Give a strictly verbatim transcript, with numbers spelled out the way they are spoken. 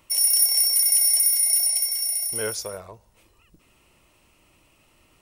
Meir Sayal.